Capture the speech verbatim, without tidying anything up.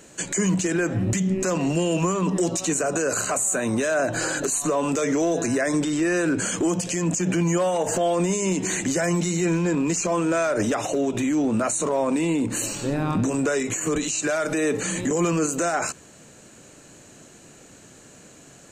Kun kelib bitta mo'min o'tkazadi hassanga. Islomda yo'q yangi yil, o'tkinchi dunyo foni, yangi yilni nishonlar yahudi yu nasroniy. Bunday kufr ishlar deb yo'limizda